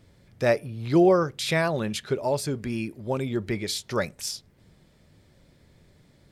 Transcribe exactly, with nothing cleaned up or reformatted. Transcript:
that your challenge could also be one of your biggest strengths.